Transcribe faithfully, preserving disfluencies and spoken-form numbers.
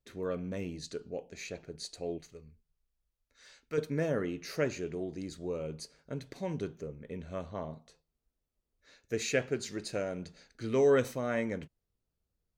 and were amazed at what the shepherds told them. But Mary treasured all these words and pondered them in her heart. The shepherds returned, glorifying and